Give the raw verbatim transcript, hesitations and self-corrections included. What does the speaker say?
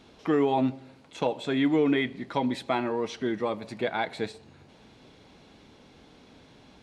screw on top, so you will need your combi spanner or a screwdriver to get access